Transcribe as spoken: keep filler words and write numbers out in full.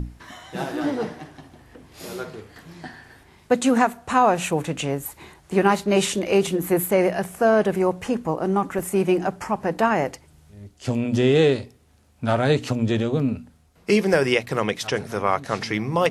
Yeah, yeah. Yeah, lucky. But you have power shortages. The United Nations agencies say that a third of your people are not receiving a proper diet. 경제의 나라의 경제력은 Even though the economic strength of our country might